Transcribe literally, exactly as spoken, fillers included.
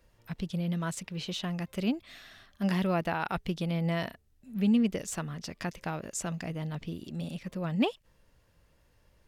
අපි ගෙනෙන මාසික විශේෂාංග අතරින් අඟහරුවාදා අපි ගෙනෙන විනිවිද සමාජ කතිකාව සමගයි දැන් අපි මේ එකතු වන්නේ.